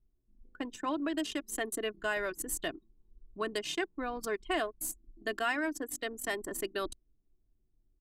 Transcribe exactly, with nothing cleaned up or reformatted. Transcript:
controlled by the ship's sensitive gyro system. When the ship rolls or tilts, the gyro system sends a signal